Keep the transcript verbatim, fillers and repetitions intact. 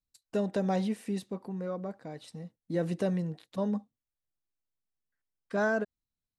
Então tá mais difícil pra comer o abacate, né? E a vitamina, tu toma?